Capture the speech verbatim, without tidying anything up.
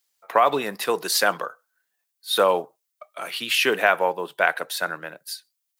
probably until December. So uh, he should have all those backup center minutes.